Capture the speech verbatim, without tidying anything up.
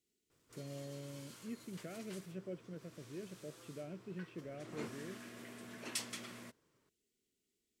Então, isso em casa você já pode começar a fazer, já posso te dar antes da gente chegar para ver.